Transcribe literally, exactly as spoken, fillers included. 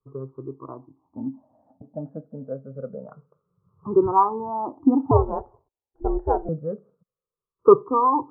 jak sobie poradzić z tym, z tym wszystkim, co jest do zrobienia. Generalnie pierwsza rzecz, co trzeba wiedzieć, to to,